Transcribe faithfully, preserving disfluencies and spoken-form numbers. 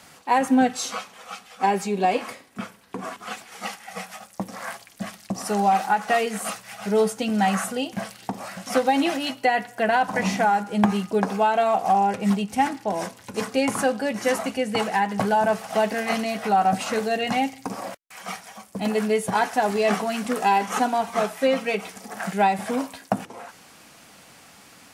as much as you like. So our atta is roasting nicely. So when you eat that Kada Prasad in the Gurdwara or in the temple, it tastes so good just because they've added a lot of butter in it, a lot of sugar in it. And in this atta, we are going to add some of our favorite dry fruit.